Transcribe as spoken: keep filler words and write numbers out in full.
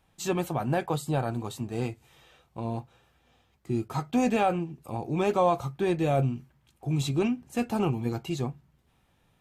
지점에서 만날 것이냐라는 것인데, 어, 그 각도에 대한 어, 오메가와 각도에 대한 공식은 세타는 오메가 t죠.